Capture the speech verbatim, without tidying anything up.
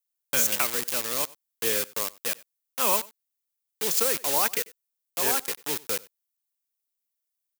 Just cover each other off. Yeah, that's right. Yeah. Oh, well, we'll see. I like it. I yeah, like it. We'll see.